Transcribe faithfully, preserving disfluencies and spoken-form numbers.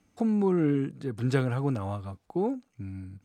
콧물 이제 분장을 하고 나와갖고 음,